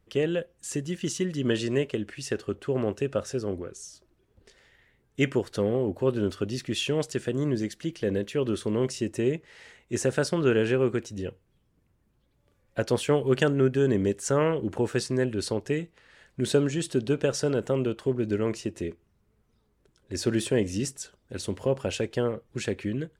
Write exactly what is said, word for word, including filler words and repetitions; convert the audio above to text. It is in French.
qu'elle, c'est difficile d'imaginer qu'elle puisse être tourmentée par ces angoisses. Et pourtant, au cours de notre discussion, Stéphanie nous explique la nature de son anxiété et sa façon de la gérer au quotidien. Attention, aucun de nous deux n'est médecin ou professionnel de santé, nous sommes juste deux personnes atteintes de troubles de l'anxiété. Les solutions existent, elles sont propres à chacun ou chacune,